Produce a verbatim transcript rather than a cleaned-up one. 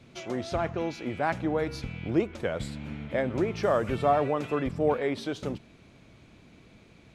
recycles, evacuates, leak tests, and recharges our one thirty-four A systems.